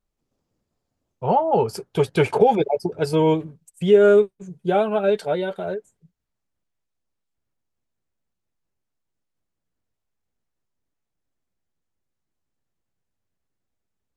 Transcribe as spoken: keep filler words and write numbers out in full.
Oh, s- durch, durch Covid, also, also vier Jahre alt, drei Jahre alt?